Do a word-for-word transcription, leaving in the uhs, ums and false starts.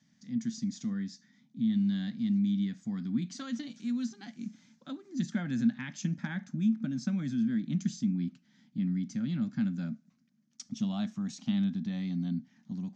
interesting stories in uh, in media for the week. So it's a, it was an, I wouldn't describe it as an action-packed week, but in some ways it was a very interesting week in retail. You know, kind of the July first Canada Day, and then a little